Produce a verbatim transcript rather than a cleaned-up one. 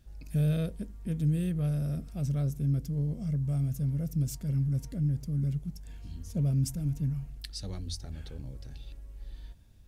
እድሜ በ1940 ዓመተ ምህረት መስከረም ሁለት ቀን ነው የተወለድኩት ሰባ አምስት ዓመቴ ነው ሰባ አምስት ዓመት ሆኖታል